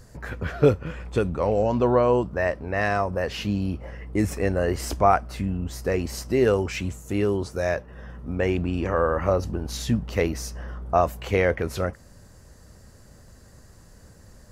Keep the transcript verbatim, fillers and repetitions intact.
to go on the road, that now that she is in a spot to stay still, she feels that maybe her husband's suitcase of care, concern,